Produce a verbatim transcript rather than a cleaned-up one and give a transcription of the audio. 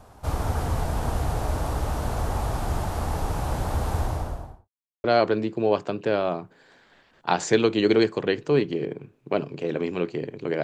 Ahora aprendí como bastante a, a hacer lo que yo creo que es correcto y que, bueno, que es lo mismo lo que, lo que